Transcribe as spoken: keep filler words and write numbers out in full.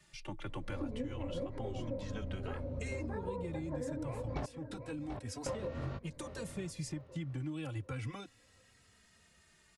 Tant que la température ne sera pas en dessous de dix-neuf degrés. Et nous régaler de cette information totalement essentielle et tout à fait susceptible de nourrir les pages mode